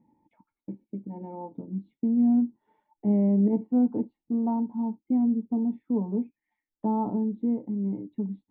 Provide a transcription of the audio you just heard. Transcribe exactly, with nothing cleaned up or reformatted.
Çok spesifik neler olduğunu hiç bilmiyorum. Eee, network açısından tavsiyem de sana şu olur: Daha önce, hani, çalıştığın